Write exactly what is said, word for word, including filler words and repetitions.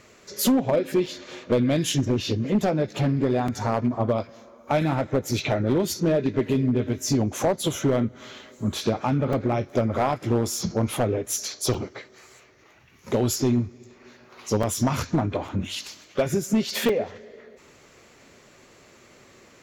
Zu häufig, wenn Menschen sich im Internet kennengelernt haben, aber einer hat plötzlich keine Lust mehr, die beginnende Beziehung fortzuführen und der andere bleibt dann ratlos und verletzt zurück. Ghosting, sowas macht man doch nicht. Das ist nicht fair.